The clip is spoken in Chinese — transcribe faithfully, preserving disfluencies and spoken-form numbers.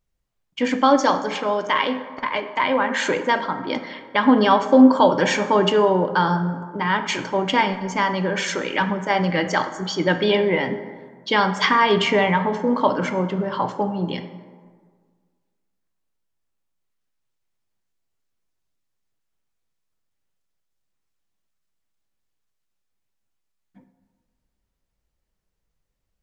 就是包饺子的时候打一打一打一碗水在旁边，然后你要封口的时候就嗯拿指头蘸一下那个水，然后在那个饺子皮的边缘这样擦一圈，然后封口的时候就会好封一点。